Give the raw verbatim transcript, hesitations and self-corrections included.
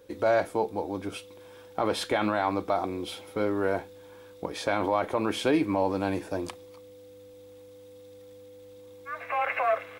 barefoot, but we'll just have a scan round the buttons for uh, what it sounds like on receive more than anything. four four.